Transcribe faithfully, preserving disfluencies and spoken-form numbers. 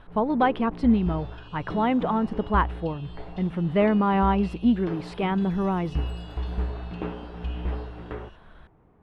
Followed by Captain Nemo, I climbed onto the platform, and from there my eyes eagerly scanned the horizon.